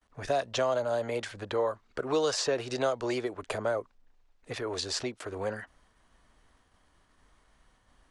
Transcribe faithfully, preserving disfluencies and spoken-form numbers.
With that, John and I made for the door, but Willis said he did not believe it would come out, if it was asleep for the winter.